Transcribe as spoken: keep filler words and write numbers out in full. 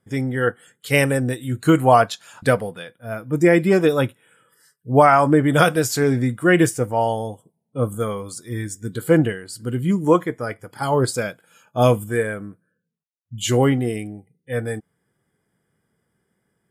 in your canon that you could watch doubled it. Uh, but the idea that, like, while maybe not necessarily the greatest of all of those is the Defenders, but if you look at like the power set of them joining and then